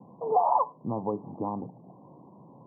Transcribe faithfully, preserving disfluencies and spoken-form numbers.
My voice is gone.